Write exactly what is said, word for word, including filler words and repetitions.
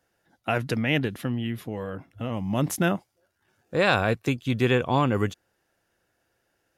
I've demanded from you for, I don't know, months now? Yeah, I think you did it on original.